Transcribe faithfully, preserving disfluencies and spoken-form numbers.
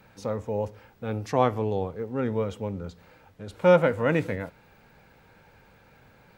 so forth, then try velour. It really works wonders. It's perfect for anything.